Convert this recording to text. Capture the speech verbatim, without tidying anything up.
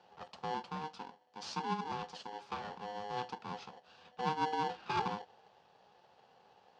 of twenty twenty-two, the city wanted to see a fire in the Atlanta Ocean, and we were really happy